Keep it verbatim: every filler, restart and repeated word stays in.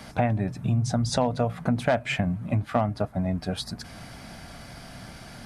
suspended in some sort of contraption in front of an interested